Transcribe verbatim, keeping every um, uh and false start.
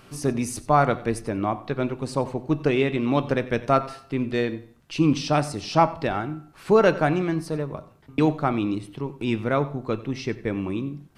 să dispară peste noapte, pentru că s-au făcut tăieri în mod repetat timp de cinci, șase, șapte ani, fără ca nimeni să le vadă. Eu, ca ministru, îi vreau cu cătușe pe mâini